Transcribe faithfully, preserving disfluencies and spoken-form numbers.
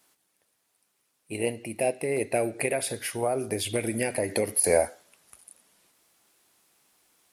Identitate eta aukera sexual desberdinak aitortzea.